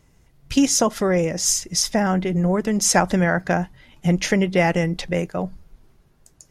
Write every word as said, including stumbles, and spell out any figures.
P. sulphureus is found in northern South America and Trinidad and Tobago.